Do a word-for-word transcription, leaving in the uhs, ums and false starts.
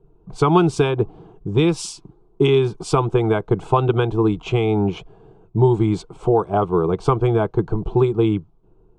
Someone said this is something that could fundamentally change movies forever, like something that could completely